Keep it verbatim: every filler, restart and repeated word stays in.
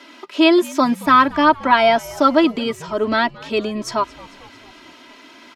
खेल संसारका प्राय सबै देशहरूमा खेलिन्छ।